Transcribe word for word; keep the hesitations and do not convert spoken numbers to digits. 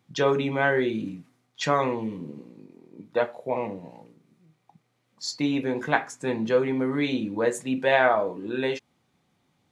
Jody Murray, Chung, Daquan, Stephen Claxton, Jody Marie, Wesley Bell, Lish